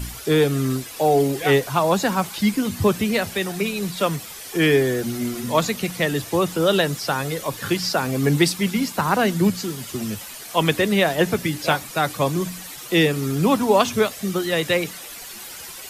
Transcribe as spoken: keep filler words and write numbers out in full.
øhm, og ja. øh, har også haft kigget på det her fænomen, som øh, også kan kaldes både fædrelandssange og krigssange. Men hvis vi lige starter i nutiden, Sune, og med den her alfabetsang, der er kommet. Øh, nu har du også hørt den, ved jeg, i dag.